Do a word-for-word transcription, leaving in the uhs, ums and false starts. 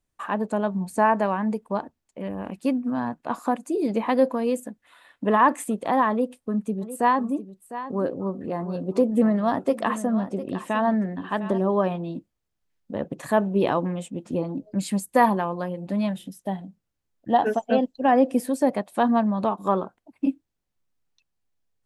حد طلب مساعدة وعندِك وقت، آآ أكيد ما اتأخرتيش، دي حاجة كويسة، بالعكس يتقال عليكِ كنتِ بتساعدي و ويعني بتدّي من وقتِك أحسن ما تبقي فعلًا حد اللي هو يعني ب بتخبّي أو مش بت يعني مش مستاهلة والله، الدنيا مش مستاهلة. لأ، فهي اللي بالضبط. بتقول عليكِ سوسة كانت فاهمة الموضوع غلط.